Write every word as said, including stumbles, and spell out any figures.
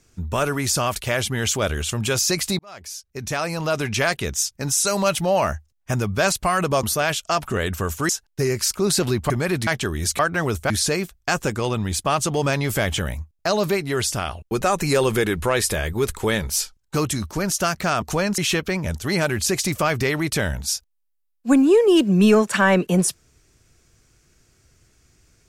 Buttery soft cashmere sweaters from just sixty bucks, Italian leather jackets, and so much more. And the best part about slash upgrade for free, they exclusively committed to factories partner with safe, ethical, and responsible manufacturing. Elevate your style without the elevated price tag with Quince. Go to quince dot com. Quince shipping and three sixty-five day returns. When you need mealtime inspiration,